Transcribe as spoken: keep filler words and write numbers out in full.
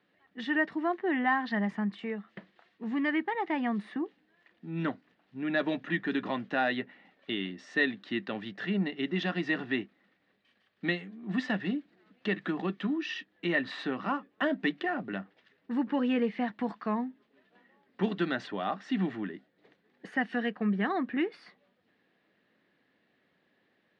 Je la trouve un peu large à la ceinture. Vous n'avez pas la taille en dessous? Non, nous n'avons plus que de grande taille. Et celle qui est en vitrine est déjà réservée. Mais vous savez, quelques retouches et elle sera impeccable. Vous pourriez les faire pour quand? Pour demain soir, si vous voulez. Ça ferait combien en plus?